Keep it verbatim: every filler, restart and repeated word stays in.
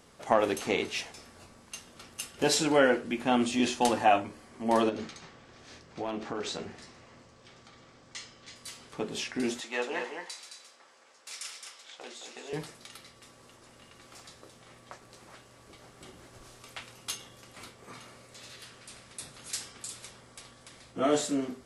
part of the cage. This is where it becomes useful to have more than one person. Put the screws together. Sides together. Noticing